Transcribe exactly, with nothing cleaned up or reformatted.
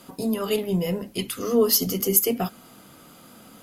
Ignoré lui-même et toujours aussi détesté par